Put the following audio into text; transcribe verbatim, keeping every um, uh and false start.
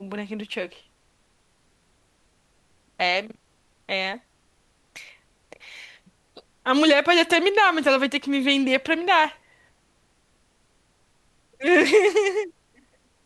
O bonequinho do Chuck. É, é. A mulher pode até me dar, mas ela vai ter que me vender pra me dar.